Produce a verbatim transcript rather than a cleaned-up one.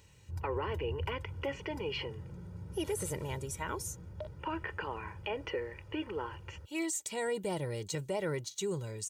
Arriving at destination. Hey, this isn't Mandy's house. Park car. Enter Big Lots. Here's Terry Betteridge of Betteridge Jewelers